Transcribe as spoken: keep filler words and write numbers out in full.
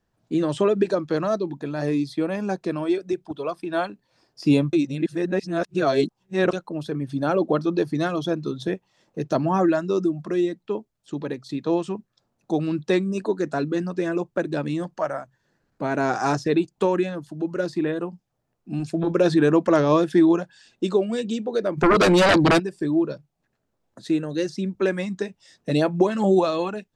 Y no solo el bicampeonato, porque en las ediciones en las que no disputó la final, siempre como semifinal o cuartos de final. O sea, entonces estamos hablando de un proyecto súper exitoso, con un técnico que tal vez no tenía los pergaminos para, para hacer historia en el fútbol brasilero, un fútbol brasilero plagado de figuras, y con un equipo que tampoco tenía las grandes figuras, sino que simplemente tenía buenos jugadores